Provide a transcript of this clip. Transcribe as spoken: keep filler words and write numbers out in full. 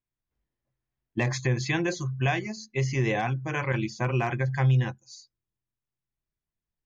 La extensión de sus playas es ideal para realizar largas caminatas.